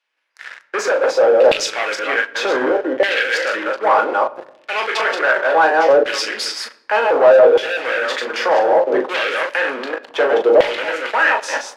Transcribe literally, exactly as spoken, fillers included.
This episode covers part of Unit two, Area Study one, and I'll be talking about photosynthesis and the way of change control the growth and general development of plants.